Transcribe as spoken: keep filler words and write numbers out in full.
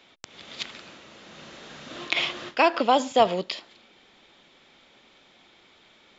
как вас зовут